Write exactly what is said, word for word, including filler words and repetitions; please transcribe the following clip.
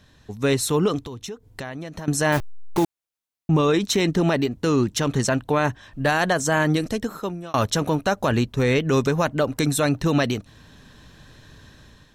về số lượng tổ chức cá nhân tham gia cùng mới trên thương mại điện tử trong thời gian qua đã đặt ra những thách thức không nhỏ trong công tác quản lý thuế đối với hoạt động kinh doanh thương mại điện tử.